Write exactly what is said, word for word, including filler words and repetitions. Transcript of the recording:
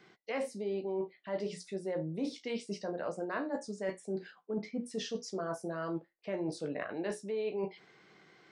Deswegen halte ich es für sehr wichtig, sich damit auseinanderzusetzen und Hitzeschutzmaßnahmen kennenzulernen. Deswegen